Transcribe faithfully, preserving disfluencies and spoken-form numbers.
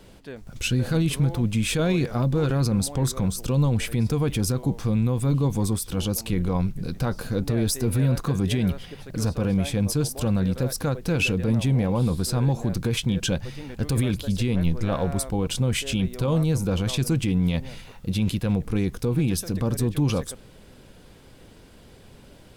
Przyjechaliśmy tu dzisiaj, aby razem z polską stroną świętować zakup nowego wozu strażackiego. Tak, to jest wyjątkowy dzień. Za parę miesięcy strona litewska też będzie miała nowy samochód gaśniczy. To wielki dzień dla obu społeczności. To nie zdarza się codziennie. Dzięki temu projektowi jest bardzo duża